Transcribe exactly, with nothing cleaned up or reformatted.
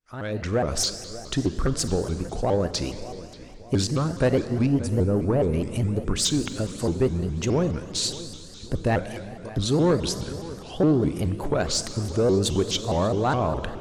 I address to the principle of equality is not that it leads men away in the pursuit of forbidden enjoyments, but that it absorbs them wholly in quest of those which are allowed.